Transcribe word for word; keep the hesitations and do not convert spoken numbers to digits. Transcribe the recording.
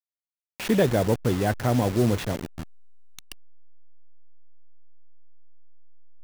shida ga bakwai ya kama goma sha uku.